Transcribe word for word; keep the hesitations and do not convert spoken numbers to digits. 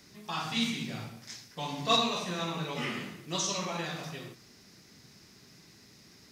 pacífica con todos los ciudadanos de Logroño, no solo el barrio de Estación.